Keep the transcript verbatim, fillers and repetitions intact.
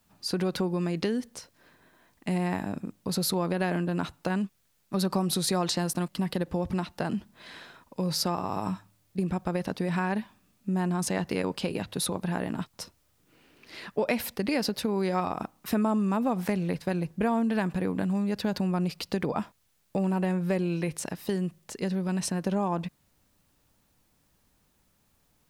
Så då tog hon mig dit. Eh, och så sov jag där under natten. Och så kom socialtjänsten och knackade på på natten. Och sa, din pappa vet att du är här. Men han säger att det är okej att du sover här i natt. Och efter det så tror jag, för mamma var väldigt, väldigt bra under den perioden. Hon, jag tror att hon var nykter då. Och hon hade en väldigt så här, fint, jag tror det var nästan ett rad.